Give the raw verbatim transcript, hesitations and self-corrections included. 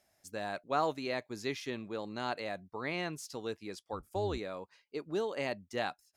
that while the acquisition will not add brands to Lithia's portfolio, it will add depth